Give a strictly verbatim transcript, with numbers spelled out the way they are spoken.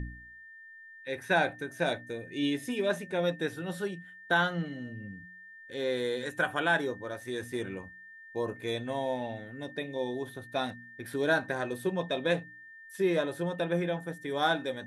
Exacto, exacto. Y sí, básicamente eso. No soy tan eh, estrafalario, por así decirlo, porque no, no tengo gustos tan exuberantes. A lo sumo, tal vez, sí, a lo sumo, tal vez ir a un festival de